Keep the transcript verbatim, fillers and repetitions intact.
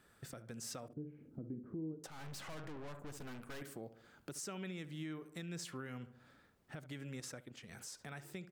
if I've been selfish, I've been cruel at times, hard to work with and ungrateful. But so many of you in this room have given me a second chance. And I think